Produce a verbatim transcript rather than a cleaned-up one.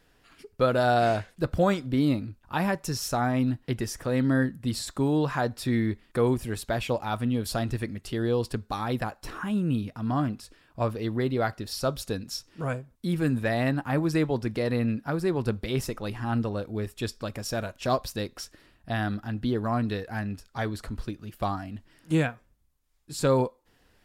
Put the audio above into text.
But uh, the point being, I had to sign a disclaimer. The school had to go through a special avenue of scientific materials to buy that tiny amount of a radioactive substance. Right. Even then, I was able to get in, I was able to basically handle it with just like a set of chopsticks um, and be around it, and I was completely fine. Yeah. So